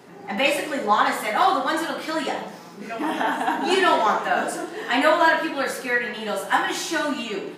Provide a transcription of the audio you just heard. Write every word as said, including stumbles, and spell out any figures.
And basically Lana said, oh, the ones that'll kill you. You don't want those. You don't want those. I know a lot of people are scared of needles. I'm going to show you